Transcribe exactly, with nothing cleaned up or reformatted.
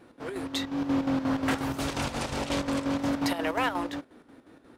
Route. Turn around